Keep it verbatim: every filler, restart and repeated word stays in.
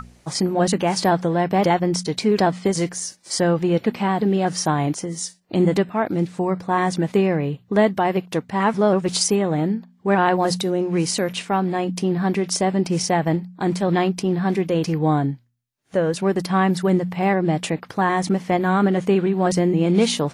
Wilson was a guest of the Lebedev Institute of Physics, Soviet Academy of Sciences, in the Department for Plasma Theory, led by Viktor Pavlovich Selin, where I was doing research from nineteen seventy-seven until nineteen eighty-one. Those were the times when the parametric plasma phenomena theory was in the initial